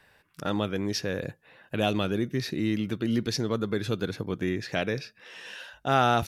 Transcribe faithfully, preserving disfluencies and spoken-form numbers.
Άμα δεν είσαι Real Madridis, οι λύπες είναι πάντα περισσότερες από τις χαρές. Α,